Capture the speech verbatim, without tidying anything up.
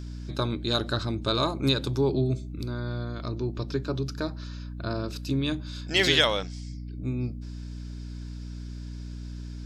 tam Jarka Hampela. Nie, to było u e, albo u Patryka Dudka e, w teamie. Nie gdzie, widziałem. M,